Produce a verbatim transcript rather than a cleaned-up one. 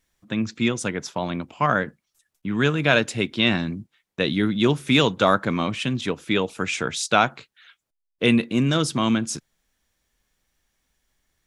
things feels like it's falling apart, you really got to take in that you you'll feel dark emotions. You'll feel for sure stuck. And in those moments,